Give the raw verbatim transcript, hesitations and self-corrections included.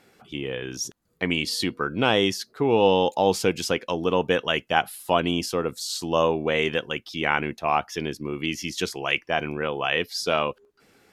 He is, I mean, he's super nice, cool. Also just like a little bit like that funny sort of slow way that like Keanu talks in his movies. He's just like that in real life. So